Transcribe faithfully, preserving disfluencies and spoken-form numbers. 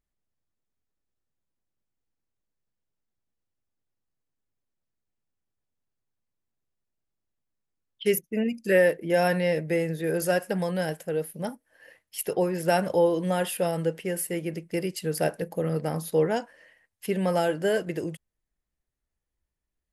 Kesinlikle yani benziyor özellikle manuel tarafına. İşte o yüzden onlar şu anda piyasaya girdikleri için özellikle koronadan sonra firmalarda bir de